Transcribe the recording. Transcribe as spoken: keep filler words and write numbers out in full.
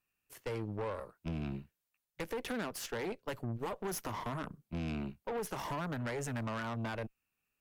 they were. Mm. If they turn out straight, like, what was the harm? Mm. What was the harm in raising them around that